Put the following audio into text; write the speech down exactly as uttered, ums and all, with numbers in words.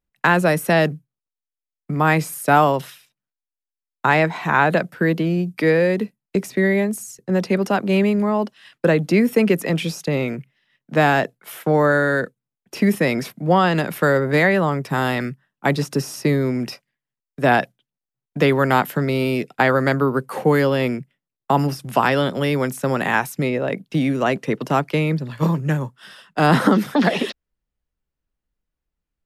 as I said, myself, I have had a pretty good experience in the tabletop gaming world, but I do think it's interesting that for two things. One, for a very long time, I just assumed that they were not for me. I remember recoiling almost violently when someone asked me, like, do you like tabletop games? I'm like, oh, no. Um, right.